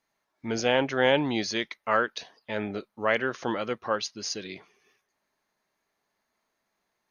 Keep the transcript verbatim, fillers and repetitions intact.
Mazandaran music, art and the writer from other parts of the city.